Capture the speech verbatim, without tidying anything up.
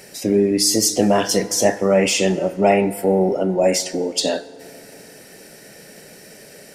through systematic separation of rainfall and wastewater.